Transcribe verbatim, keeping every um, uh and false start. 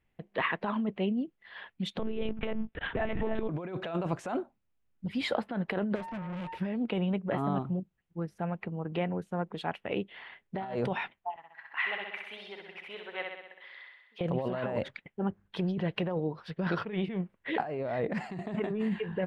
طعم تاني مش طبيعي بجد. يعني البوري والبوري والكلام ده فاكسان. مفيش اصلا الكلام ده اصلا هناك، فاهم؟ كان هناك بقى سمك اه. موت والسمك المرجان والسمك مش عارفه ايه. ده ايوه. تحفه، احلى بكتير بكتير بجد. طب يعني والله بصراحه رايق. واشكال السمك كبيره كده وشكلها غريب. ايوه ايوه. حلوين جدا